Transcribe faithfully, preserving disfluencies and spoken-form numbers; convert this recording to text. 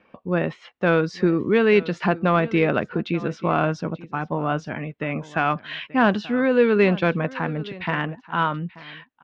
with those who really just had no idea like who Jesus was or what the Bible was or anything. So yeah, I just really, really enjoyed my time in Japan. Um,